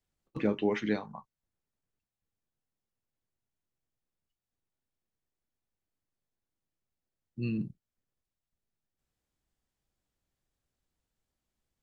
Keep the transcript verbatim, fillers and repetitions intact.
比较多，是这样吗？嗯